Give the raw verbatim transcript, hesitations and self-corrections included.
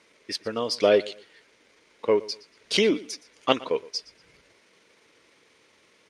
is pronounced like, quote, cute, unquote.